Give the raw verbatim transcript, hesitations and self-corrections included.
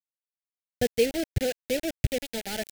but they were put, they were putting a lot of